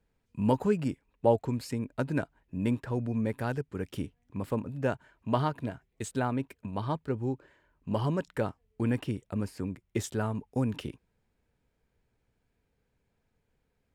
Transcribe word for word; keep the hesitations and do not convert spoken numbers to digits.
ꯃꯈꯣꯏꯒꯤ ꯄꯥꯎꯈꯨꯝꯁꯤꯡ ꯑꯗꯨꯅ ꯅꯤꯡꯊꯧꯕꯨ ꯃꯦꯛꯀꯥꯗ ꯄꯨꯔꯛꯈꯤ, ꯃꯐꯝ ꯑꯗꯨꯗ ꯃꯍꯥꯛꯅ ꯏꯁꯂꯥꯃꯤꯛ ꯃꯍꯥꯄ꯭ꯔꯚꯨ ꯃꯨꯍꯝꯃꯗꯀ ꯎꯅꯈꯤ ꯑꯃꯁꯨꯡ ꯏꯁꯂꯥꯝ ꯑꯣꯟꯈꯤ꯫